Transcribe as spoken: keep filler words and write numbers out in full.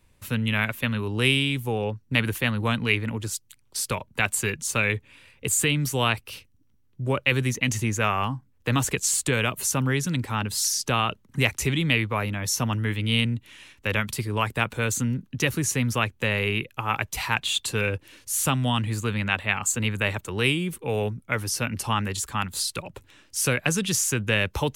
Often, you know, a family will leave, or maybe the family won't leave and it will just stop. That's it. So it seems like whatever these entities are, they must get stirred up for some reason and kind of start the activity, maybe by, you know, someone moving in. They don't particularly like that person. It definitely seems like they are attached to someone who's living in that house, and either they have to leave or over a certain time they just kind of stop. So as I just said there,